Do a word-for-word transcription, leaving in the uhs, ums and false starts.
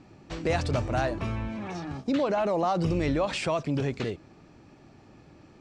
perto da praia e morar ao lado do melhor shopping do Recreio.